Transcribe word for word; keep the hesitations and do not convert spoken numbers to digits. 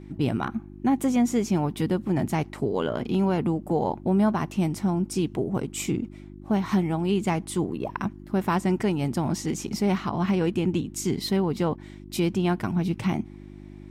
变嘛。那这件事情我绝对不能再拖了，因为如果我没有把填充剂补回去，会很容易再蛀牙，会发生更严重的事情。所以好，我还有一点理智，所以我就决定要赶快去看